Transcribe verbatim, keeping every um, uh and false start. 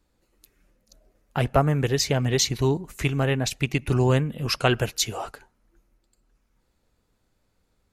Aipamen berezia merezi du filmaren azpitituluen euskal bertsioak.